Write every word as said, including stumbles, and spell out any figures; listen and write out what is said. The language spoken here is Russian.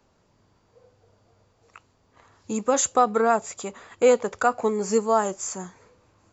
ебашь по братски этот как он называется